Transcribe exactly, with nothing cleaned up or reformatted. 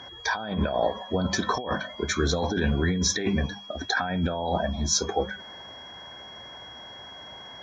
Tyndall went to court, which resulted in reinstatement of Tyndall and his supporter.